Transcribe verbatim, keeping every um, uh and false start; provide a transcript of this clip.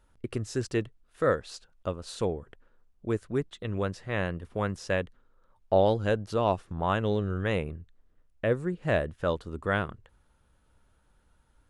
It consisted, first, of a sword, with which in one's hand if one said, "All heads off, mine alone remain," every head fell to the ground.